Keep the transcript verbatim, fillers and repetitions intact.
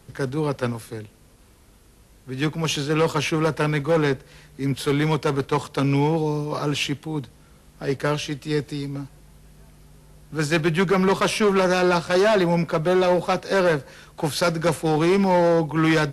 בכדור אתה נופל. בדיוק כמו שזה לא חשוב לתרנגולת אם צולים אותה בתוך תנור או על שיפוד. העיקר שהיא תהיה טעימה. וזה בדיוק גם לא חשוב לחייל אם הוא מקבל לארוחת ערב קופסת גפרורים או גלוית